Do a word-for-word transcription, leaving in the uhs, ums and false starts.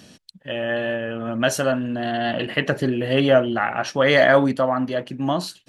آه، مثلا آه، الحتت اللي هي العشوائية قوي طبعا دي أكيد مصر.